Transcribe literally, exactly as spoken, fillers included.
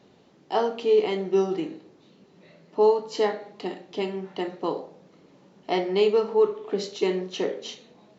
L K N Building Po Chiak Keng Temple and Neighbourhood Christian Church